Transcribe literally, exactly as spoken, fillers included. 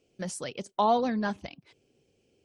It's all or nothing.